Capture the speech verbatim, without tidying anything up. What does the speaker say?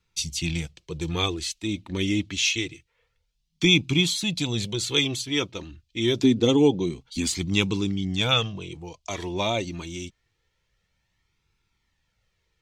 десяти лет подымалась ты к моей пещере. Ты присытилась бы своим светом и этой дорогою, если б не было меня, моего орла и моей